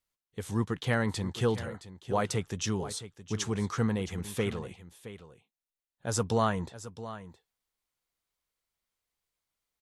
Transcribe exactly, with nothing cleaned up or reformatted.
If Rupert Carrington killed her, why take the jewels, which would incriminate him fatally? As a blind,